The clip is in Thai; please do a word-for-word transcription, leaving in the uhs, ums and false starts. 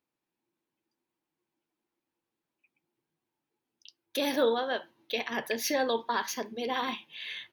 แกรู้ว่าแบบแกอาจจะเชื่อลมปากฉันไม่ได้